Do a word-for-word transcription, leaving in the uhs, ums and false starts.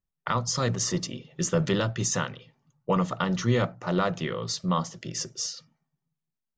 Outside the city is the Villa Pisani, one of Andrea Palladio's masterpieces.